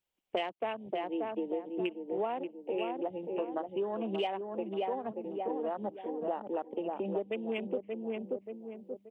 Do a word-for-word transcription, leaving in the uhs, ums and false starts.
tratando, tratando de desvirtuar eh, las informaciones y a las personas que consideramos la, la prensa independiente, independiente, independiente.